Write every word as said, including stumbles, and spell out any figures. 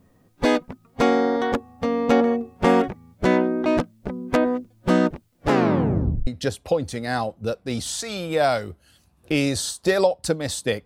Just pointing out that the C E O is still optimistic